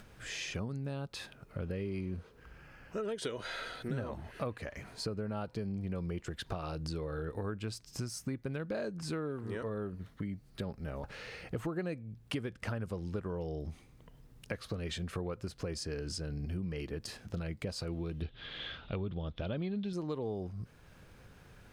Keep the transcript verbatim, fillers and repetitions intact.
shown that? Are they... I don't think so. No. no. Okay. So they're not in, you know, Matrix pods or, or just to sleep in their beds or, yep. or we don't know. If we're going to give it kind of a literal explanation for what this place is and who made it, then I guess I would, I would want that. I mean, it is a little